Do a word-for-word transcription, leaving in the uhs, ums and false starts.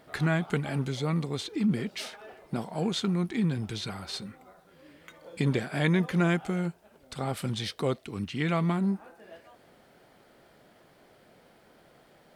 Kneipen ein besonderes Image nach außen und innen besaßen. In der einen Kneipe trafen sich Gott und jedermann,